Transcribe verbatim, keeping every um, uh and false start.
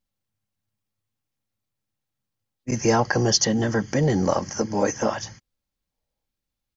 Maybe the alchemist had never been in love, the boy thought.